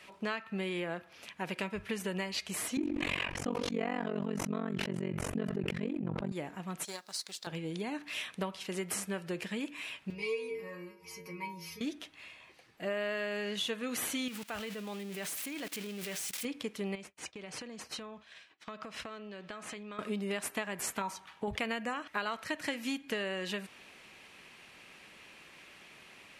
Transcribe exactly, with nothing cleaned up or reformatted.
mais euh, avec un peu plus de neige qu'ici. Sauf qu'hier, heureusement, il faisait dix-neuf degrés. Non, pas hier, avant-hier, parce que je suis arrivée hier. Donc, il faisait dix-neuf degrés, mais euh, c'était magnifique. Euh, je veux aussi vous parler de mon université, la Téléuniversité, qui est, une, qui est la seule institution francophone d'enseignement universitaire à distance au Canada. Alors, très, très vite, euh, je